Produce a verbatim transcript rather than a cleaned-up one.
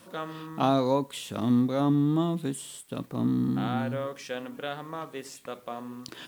Arokshan Brahma Vistapam Arokshan Brahma Vistapam